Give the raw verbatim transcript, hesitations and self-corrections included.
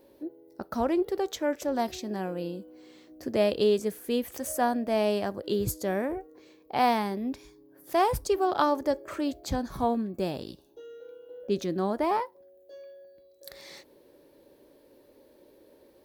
According to the church lectionary, today is the fifth Sunday of Easter and Festival of the Christian Home Day. Did you know that?